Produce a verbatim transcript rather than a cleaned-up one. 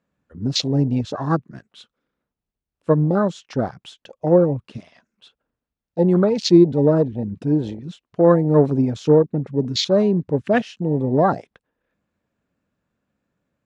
or miscellaneous oddments, from mouse traps to oil cans, and you may see delighted enthusiasts poring over the assortment with the same professional delight